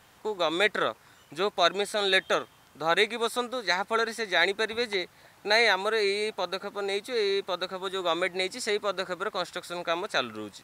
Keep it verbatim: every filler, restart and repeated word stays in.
को गवर्नमेंटर जो permission letter धरेकी बसंतु जहाँफल से जानीपारे जे नाई आमर ये पदक्षेप नहीं ये पदक्षेप जो गवर्नमेंट नहीं से पदक्षेप कंस्ट्रक्शन काम चालू रोचे।